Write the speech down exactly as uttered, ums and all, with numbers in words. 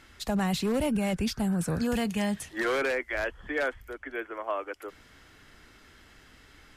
Tamás, jó reggelt, Isten hozott. Jó reggelt. Jó reggelt, sziasztok, üdvözlöm a hallgatók.